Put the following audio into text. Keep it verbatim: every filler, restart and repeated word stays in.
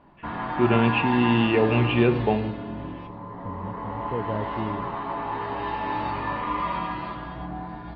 durante alguns dias bons. Vou pegar aqui